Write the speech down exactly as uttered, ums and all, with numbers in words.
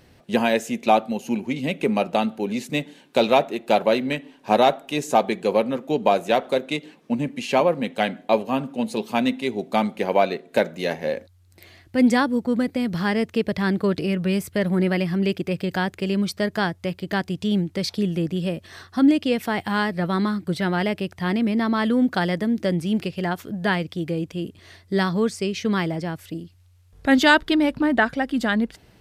यहाँ ऐसी इतलात मौसूल हुई हैं कि मर्दान पुलिस ने कल रात एक कार्रवाई में हेरात के साबिक गवर्नर को बाजियाब करके उन्हें पेशावर में कायम अफगान कौंसल खाने के हुकाम के हवाले कर दिया है। पंजाब हुकूमत ने भारत के पठानकोट एयरबेस पर होने वाले हमले की तहकीकात के लिए मुश्तरका तहकीकाती टीम तश्कील दे दी है। हमले की एफ आई आर रवा माह गुजरांवाला के एक थाने में नामालूम कालादम तंजीम के खिलाफ दायर की गई थी। लाहौर से शुमाइला जाफरी। पंजाब के महकमा दाखिला की जानिब